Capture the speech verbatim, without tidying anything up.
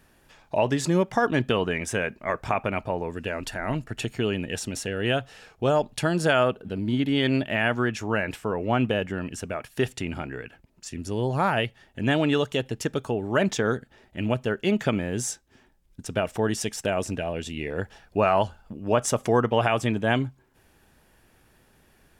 All these new apartment buildings that are popping up all over downtown, particularly in the Isthmus area. Well, turns out the median average rent for a one-bedroom is about fifteen hundred dollars. Seems a little high. And then when you look at the typical renter and what their income is, it's about forty-six thousand dollars a year. Well, what's affordable housing to them?